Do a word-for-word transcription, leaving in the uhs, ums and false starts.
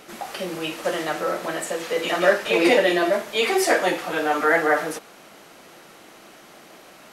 Can we put a number when it says bid number? Can we put a number? You can certainly put a number in reference.